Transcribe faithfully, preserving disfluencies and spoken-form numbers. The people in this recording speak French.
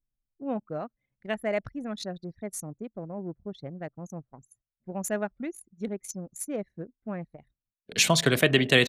ou encore grâce à la prise en charge des frais de santé pendant vos prochaines vacances en France. Pour en savoir plus, direction c f e point f r. Je pense que le fait d'habiter à l'étranger